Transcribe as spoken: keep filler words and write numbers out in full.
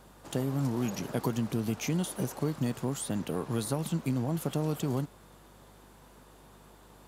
Taiwan region, according to the China's Earthquake Network Center, resulting in one fatality when